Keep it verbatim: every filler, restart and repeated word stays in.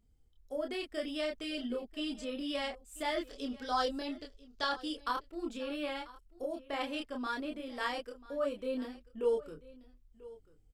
ओह्दे करियै ते लोकें जेह्ड़ी ऐ सैल्फ इम्पलायमैंट ताकि आपूं जेह्ड़े ऐ ओह् पैहे कमाने दे लायक होए दे न लोक